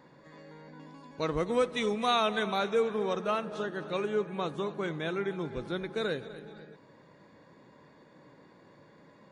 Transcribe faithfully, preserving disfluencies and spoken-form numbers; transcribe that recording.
પણ ભગવતી ઉમા અને મહાદેવનું વરદાન છે કે કળયુગમાં જો કોઈ મેલડીનું ભજન કરે